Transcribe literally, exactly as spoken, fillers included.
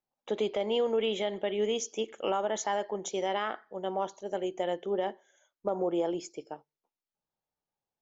Tot i tenir un origen periodístic, l'obra s'ha de considerar una mostra de literatura memorialística.